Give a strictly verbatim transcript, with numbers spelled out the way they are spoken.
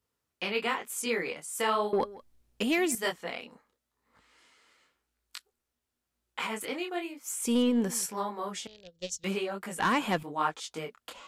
And it got serious. So here's the thing. Has anybody seen the slow motion of this video? Because I have watched it